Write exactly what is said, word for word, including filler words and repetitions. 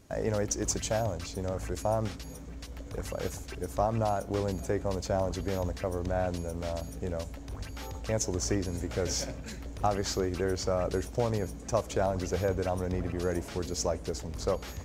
You know, it's it's a challenge. You know, if if I'm if if if I'm not willing to take on the challenge of being on the cover of Madden, then uh, you know, cancel the season, because obviously there's uh, there's plenty of tough challenges ahead that I'm going to need to be ready for, just like this one. So